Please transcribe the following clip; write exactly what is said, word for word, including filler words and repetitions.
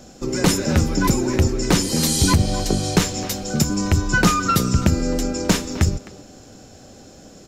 The best to ever do it.